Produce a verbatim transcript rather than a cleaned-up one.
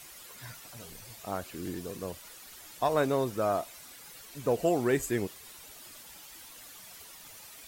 I, don't know. I actually really don't know. All I know is that the whole racing